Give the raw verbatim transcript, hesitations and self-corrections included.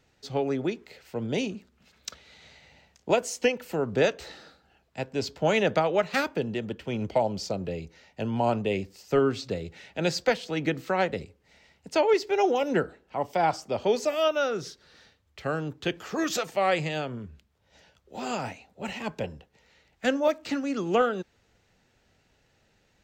Holy Week from me. Let's think for a bit at this point about what happened in between Palm Sunday and Maundy Thursday, and especially Good Friday. It's always been a wonder how fast the hosannas turned to crucify him. Why? What happened? And what can we learn?